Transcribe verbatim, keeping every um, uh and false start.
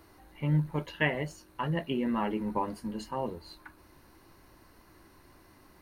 Hängen Porträts aller ehemaligen Bonzen des Hauses.